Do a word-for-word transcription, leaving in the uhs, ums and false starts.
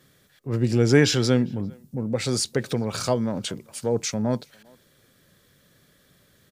ובגלל זה יש על זה מולבש איזה ספקטרום רחב מאוד של הפרעות שונות.